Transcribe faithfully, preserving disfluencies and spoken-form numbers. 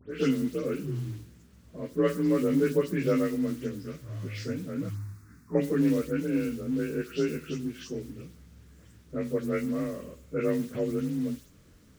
त्यसरी हुन्छ है प्लटनमा झन्डै बत्तीसजनाको मान्छे हुन्छ चाहिँ होइन कम्पनीमा चाहिँ झन्डै एक सय एक सय बिसको हुन्छ बदलाइनमा एराउन्ड थाउजन्ड